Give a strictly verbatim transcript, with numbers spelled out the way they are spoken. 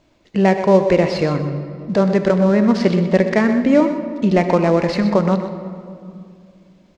La cooperación, donde promovemos el intercambio y la colaboración con otros.